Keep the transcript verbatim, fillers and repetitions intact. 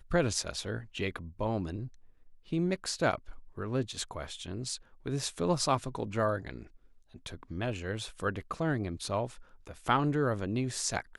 The predecessor, Jacob Böhmen, he mixed up religious questions with his philosophical jargon and took measures for declaring himself the founder of a new sect